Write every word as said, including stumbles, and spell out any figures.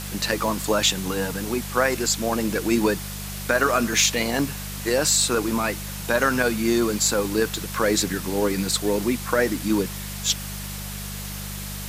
and take on flesh and live. And we pray this morning that we would better understand this so that we might better know you and so live to the praise of your glory in this world. We pray that you would